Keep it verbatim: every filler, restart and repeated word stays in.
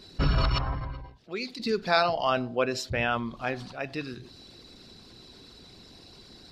We could do a panel on what is spam. I I did it.